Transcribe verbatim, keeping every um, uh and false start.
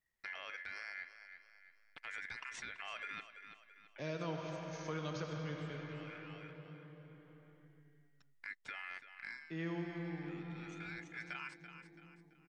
É, não, Florianópolis é muito bonito mesmo. Eu.